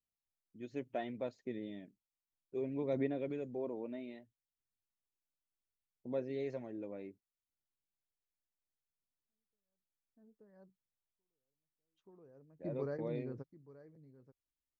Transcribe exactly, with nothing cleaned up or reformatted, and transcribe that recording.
जो सिर्फ time pass के लिए हैं, तो उनको कभी ना कभी तो बोर होना ही है। तो बस यही समझ लो भाई। अरे तो यार छोड़ो यार, मैं की चलो बुराई भी नहीं कोई। कर सकती, बुराई भी नहीं कर सकती।